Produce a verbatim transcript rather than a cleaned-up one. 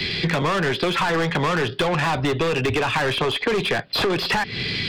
income earners, those higher income earners don't have the ability to get a higher Social Security check. So it's tax